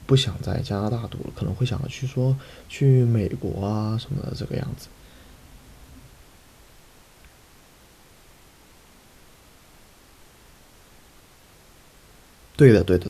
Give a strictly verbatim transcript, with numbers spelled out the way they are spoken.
不想在加拿大读了，可能会想要去说去美国啊什么的这个样子。对的，对的。